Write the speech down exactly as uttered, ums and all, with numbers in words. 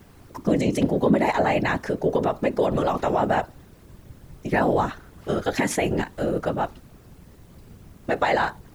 คือจริงๆกูก็ไม่ได้อะไรนะคือกูก็แบบไม่โกรธมึงหรอกแต่ว่าแบบอีกแล้ววะเออก็แค่เซ็งอ่ะเออก็แบบไม่ไปละ